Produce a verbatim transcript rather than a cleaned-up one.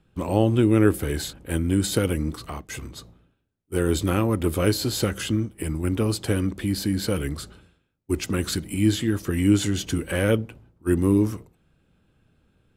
an all-new interface, and new settings options. There is now a Devices section in Windows ten P C settings, which makes it easier for users to add, remove,